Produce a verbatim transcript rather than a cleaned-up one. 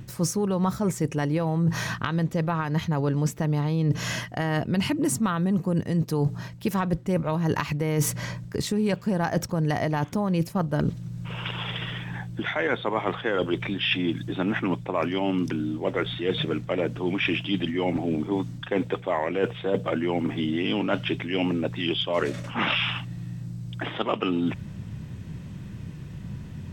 فصوله ما خلصت لليوم عم نتابعها نحن والمستمعين. بنحب أه نسمع منكم أنتو كيف عم بتتابعوا هالأحداث، شو هي قراءتكم لها؟ توني تفضل. الحقيقة صباح الخير قبل كل شيء. إذا نحن نطلع اليوم بالوضع السياسي بالبلد هو مش جديد اليوم، هو, هو كانت تفاعلات سابقة اليوم هي ونتجت اليوم النتيجة صارت. السبب